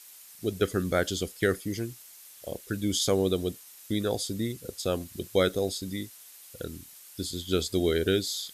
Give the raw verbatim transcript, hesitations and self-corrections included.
with different batches of CareFusion. Uh, produce some of them with green L C D and some with white L C D, and this is just the way it is.